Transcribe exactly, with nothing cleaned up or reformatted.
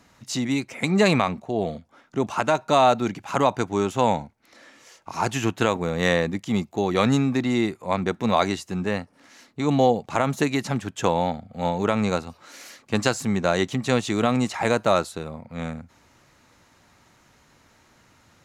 집이 굉장히 많고 그리고 바닷가도 이렇게 바로 앞에 보여서 아주 좋더라고요. 예, 느낌 있고 연인들이 한 몇 분 와 계시던데 이거 뭐 바람 쐬기에 참 좋죠. 어, 을왕리 가서 괜찮습니다. 예, 김채원 씨 을왕리 잘 갔다 왔어요. 예.